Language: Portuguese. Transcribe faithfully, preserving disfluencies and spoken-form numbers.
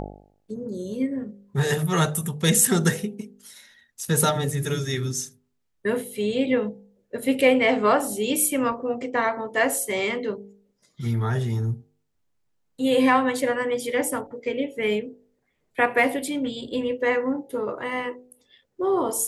Menino, É, pronto, tô pensando aí. Os pensamentos intrusivos. meu filho, eu fiquei nervosíssima com o que estava acontecendo. Imagino. E realmente era na minha direção, porque ele veio para perto de mim e me perguntou: é, moça,